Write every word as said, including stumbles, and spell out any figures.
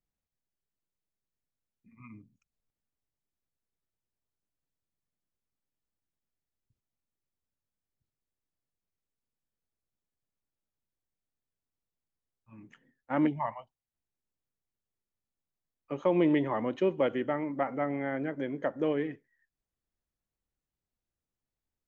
Ừ. Ừ. À mình hỏi một ờ, không mình mình hỏi một chút bởi vì bạn bạn đang à, nhắc đến cặp đôi ấy.